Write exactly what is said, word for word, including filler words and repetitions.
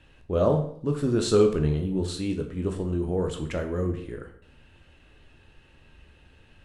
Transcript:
Well, look through this opening and you will see the beautiful new horse which I rode here.